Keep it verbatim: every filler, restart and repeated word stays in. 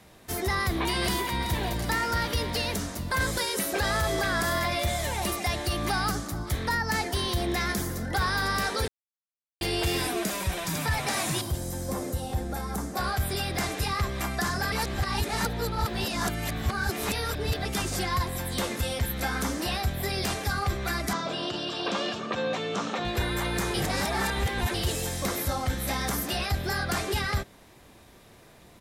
С нами половинки, папы с мамой. Из таких вот половина получилась. Подари полнеба после дождя, половина я волшебный пока счастье детства мне целиком подари. И тогда и у солнца светлого дня.